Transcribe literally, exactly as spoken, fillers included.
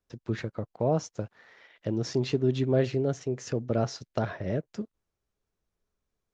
você puxa com a costa, é no sentido de imagina assim que seu braço tá reto